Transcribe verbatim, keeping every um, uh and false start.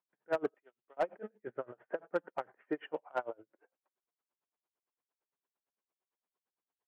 The municipality of Brighton is on a separate artificial island.